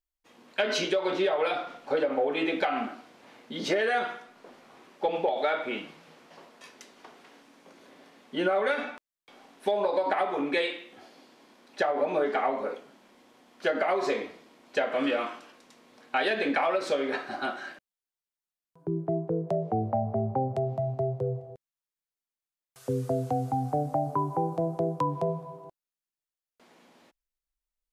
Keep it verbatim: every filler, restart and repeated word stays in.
一切咗佢之後咧，佢就冇呢啲根，而且咧咁薄嘅一片。然後咧放落個攪拌機，就咁去攪佢，就攪成就咁樣。啊，一定攪得碎嘅。